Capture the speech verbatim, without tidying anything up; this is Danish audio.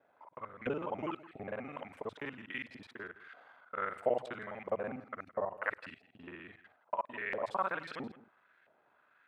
med og mod hinanden om forskellige etiske øh, forestillinger om, hvordan man bør rigtig jæge og jæge. Og så er der ligesom